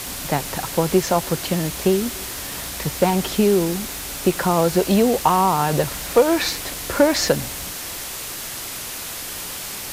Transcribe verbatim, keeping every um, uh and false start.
that for this opportunity to thank you, because you are the first person